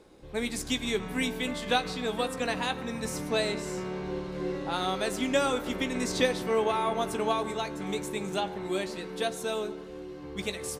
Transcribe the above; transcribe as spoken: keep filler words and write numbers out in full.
Let me just give you a brief introduction of what's going to happen in this place. Um, as you know, if you've been in this church for a while, once in a while we like to mix things up in worship, just so we can express